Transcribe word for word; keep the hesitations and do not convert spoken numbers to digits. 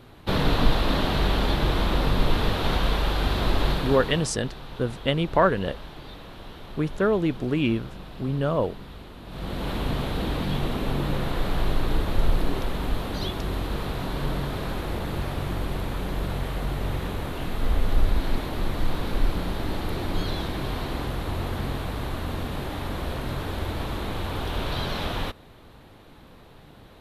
You are innocent of any part in it. We thoroughly believe we know.